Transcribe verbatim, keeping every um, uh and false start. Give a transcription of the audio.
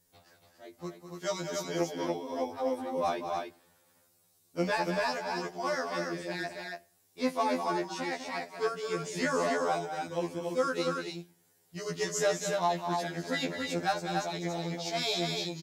Fill in this middle however you like. The mathematical requirement is that if I put a check at thirty and zero rather than both at thirty, you would get seventy-five percent agreement. So that means I can only change